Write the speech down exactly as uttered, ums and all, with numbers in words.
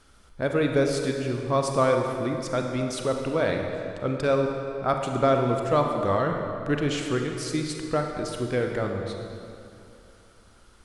Every vestige of hostile fleets had been swept away, until, after the Battle of Trafalgar, British frigates ceased practice with their guns.